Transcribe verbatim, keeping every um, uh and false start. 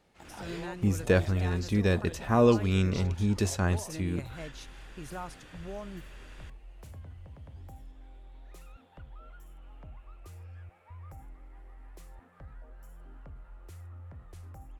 He's definitely going to do that. It's Halloween, and he decides to... He's lost one...